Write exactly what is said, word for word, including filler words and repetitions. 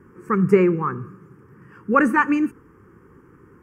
from day one. What does that mean?